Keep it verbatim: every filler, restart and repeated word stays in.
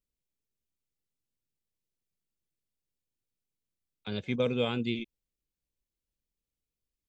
انا في برضو عندي